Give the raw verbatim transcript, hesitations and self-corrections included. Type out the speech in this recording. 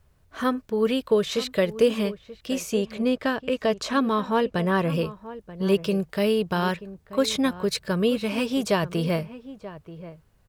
हम पूरी कोशिश करते हैं कि सीखने का एक अच्छा माहौल बना रहे, लेकिन कई बार कुछ न कुछ कमी रह ही जाती है।